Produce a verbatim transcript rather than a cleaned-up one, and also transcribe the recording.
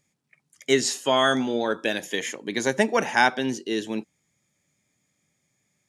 is far more beneficial, because I think what happens is when